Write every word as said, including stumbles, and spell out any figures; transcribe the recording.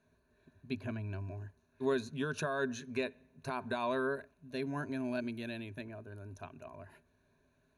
becoming no more. Was your charge get top dollar? They weren't going to let me get anything other than top dollar.